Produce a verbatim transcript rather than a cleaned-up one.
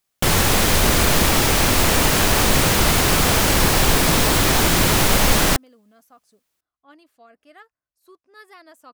सामेल हुन सक्छु अनि फर्केर सुत्न जान सक्छु।